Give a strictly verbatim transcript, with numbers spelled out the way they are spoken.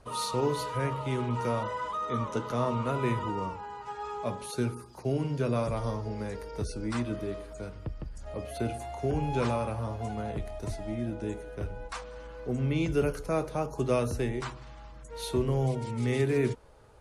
अफसोस है कि उनका इंतकाम न ले हुआ। अब सिर्फ खून जला रहा हूँ मैं एक तस्वीर देखकर। अब सिर्फ खून जला रहा हूँ मैं एक तस्वीर देखकर। उम्मीद रखता था खुदा से, सुनो मेरे